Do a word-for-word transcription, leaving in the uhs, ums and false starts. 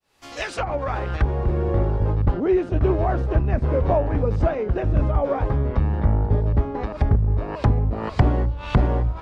It's all right. We used to do worse than this before we were saved. This is all right.